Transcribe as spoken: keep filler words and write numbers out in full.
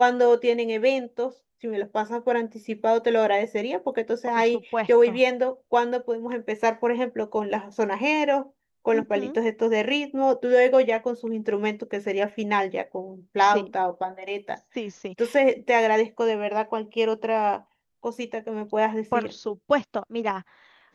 cuando tienen eventos, si me los pasas por anticipado te lo agradecería, porque entonces Por ahí yo voy supuesto. viendo cuándo podemos empezar, por ejemplo, con los sonajeros, con los Ujú. palitos estos de ritmo, luego ya con sus instrumentos, que sería final, ya con Sí, flauta o pandereta. sí, sí. Entonces te agradezco de verdad cualquier otra cosita que me puedas Por decir. supuesto. Mira.